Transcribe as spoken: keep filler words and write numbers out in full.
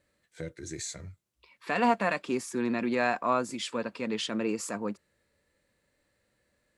fertőzésen. Fel lehet erre készülni, mert ugye az is volt a kérdésem része, hogy